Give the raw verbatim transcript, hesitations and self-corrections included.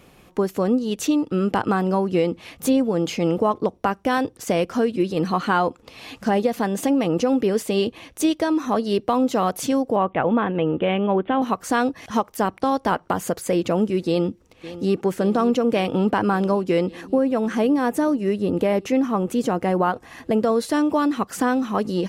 撥款二千五百萬澳元支援全國六百間社區語言學校。佢喺一份聲明中表示，資金可以幫助超過九萬名嘅澳洲學生學習多達八十四種語言。而撥款當中嘅五百萬澳元會用喺亞洲語言嘅專項資助計劃，令到相關學生可以